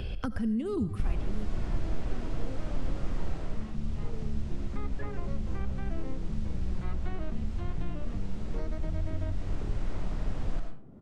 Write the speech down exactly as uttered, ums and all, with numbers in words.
A canoe, cried he.